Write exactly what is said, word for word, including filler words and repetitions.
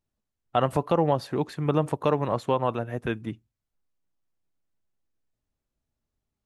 انا مفكره مصري، اقسم بالله مفكره من اسوان ولا الحتت دي.